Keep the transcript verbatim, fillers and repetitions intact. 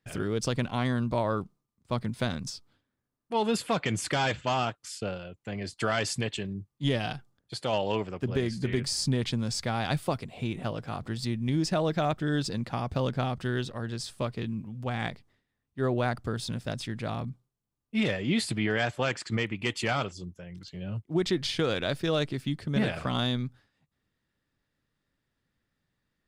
through. It's like an iron bar fucking fence. Well, this fucking Sky Fox uh, thing is dry snitching. Yeah. Just all over the, the place, big, dude. The big snitch in the sky. I fucking hate helicopters, dude. News helicopters and cop helicopters are just fucking whack. You're a whack person if that's your job. Yeah, it used to be your athletics could maybe get you out of some things, you know? Which it should. I feel like if you commit yeah. a crime...